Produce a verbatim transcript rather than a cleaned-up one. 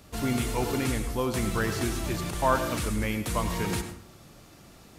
between the opening and closing braces is part of the main function